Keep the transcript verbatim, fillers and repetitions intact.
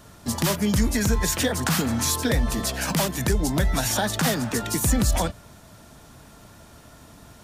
Loving you isn't a scary thing, splendid. On the day we met, my search ended. It seems on